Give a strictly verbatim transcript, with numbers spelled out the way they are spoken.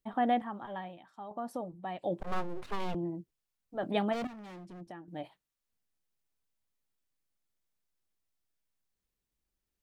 ไม่ค่อยได้ทำอะไรอะเขาก็ส่งไปอบรมเทรนแบบยังไม่ได้ทำงานจริงจังเลย